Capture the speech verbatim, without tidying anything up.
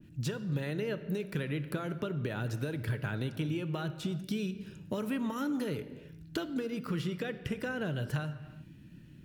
जब मैंने अपने क्रेडिट कार्ड पर ब्याज दर घटाने के लिए बातचीत की और वे मान गए, तब मेरी खुशी का ठिकाना न था।